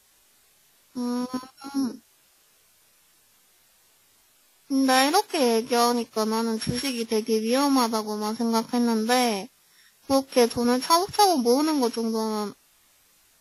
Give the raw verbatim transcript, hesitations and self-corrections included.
음. 근데 이렇게 얘기하니까 나는 주식이 되게 위험하다고만 생각했는데 그렇게 돈을 차곡차곡 모으는 것 정도는